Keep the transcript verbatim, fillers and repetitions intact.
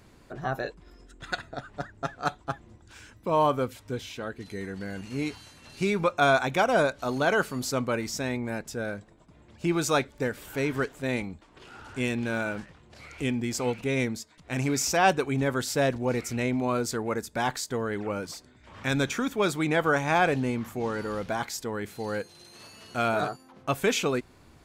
And have it. Oh, the the Sharkigator, man. He he. Uh, I got a a letter from somebody saying that uh, he was like their favorite thing in uh, in these old games, and he was sad that we never said what its name was or what its backstory was. And the truth was, we never had a name for it or a backstory for it uh, yeah. officially.